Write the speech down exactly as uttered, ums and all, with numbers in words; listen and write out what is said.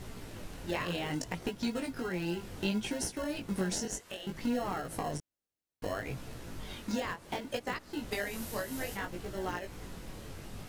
Yeah. And I think you would agree, interest rate versus A P R falls in the category. Yeah, and it's actually very important right now because a lot of